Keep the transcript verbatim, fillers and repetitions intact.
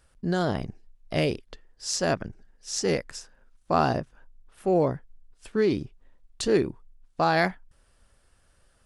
nine, eight, seven, six, five, four, three, two, fire.